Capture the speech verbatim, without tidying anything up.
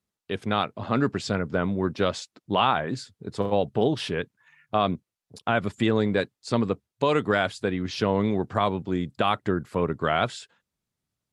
if not one hundred percent of them, were just lies. It's all bullshit. Um, I have a feeling that some of the photographs that he was showing were probably doctored photographs.